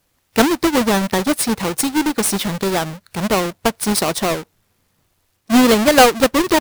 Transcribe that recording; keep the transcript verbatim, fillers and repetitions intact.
咁亦都會讓第一次投資於呢個市場嘅人感到不知所措。二零一六日本嘅